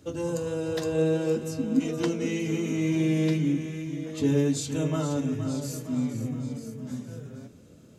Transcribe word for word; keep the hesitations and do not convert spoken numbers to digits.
خودت میدونی که عشق من هستی،